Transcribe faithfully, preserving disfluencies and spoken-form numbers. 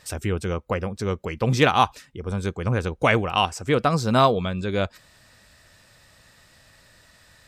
Safiro 这个怪东这个鬼东西了啊，也不算是鬼东西，这个怪物了啊。Safiro 当时呢，我们这个